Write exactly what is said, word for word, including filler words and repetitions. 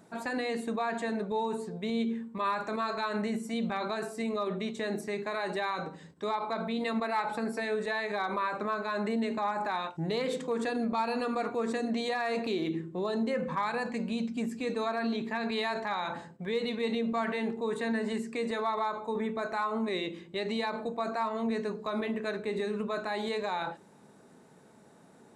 Option A Subhash Chandra Bose, B Mahatma Gandhi, सी भगत सिंह और D Chandrashekhar Azad. तो आपका बी नंबर ऑप्शन सही हो जाएगा, महात्मा गांधी ने कहा था। नेक्स्ट क्वेश्चन बारह नंबर क्वेश्चन दिया है कि वंदे भारत गीत किसके द्वारा लिखा गया था। वेरी वेरी इंपॉर्टेंट क्वेश्चन है जिसके जवाब आपको भी पता होंगे। यदि आपको पता होंगे तो कमेंट करके जरूर बताइएगा।